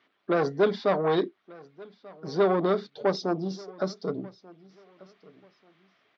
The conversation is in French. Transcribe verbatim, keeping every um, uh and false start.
place d'El Faroué, zéro neuf trois cent dix Aston.